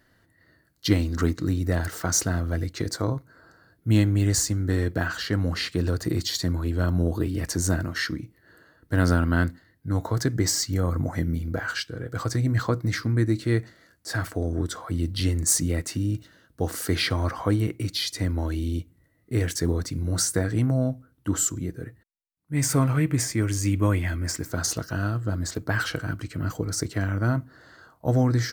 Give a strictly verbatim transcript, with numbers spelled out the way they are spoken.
جین ریدلی در فصل اول کتاب میایم میرسیم به بخش مشکلات اجتماعی و موقعیت زناشویی. به نظر من نکات بسیار مهمی این بخش داره، به خاطر اینکه میخواد نشون بده که تفاوت‌های جنسیتی با فشارهای اجتماعی ارتباطی مستقیم و دو سویه داره. مثال‌های بسیار زیبایی هم مثل فصل قبل و مثل بخش قبلی که من خلاصه کردم آورده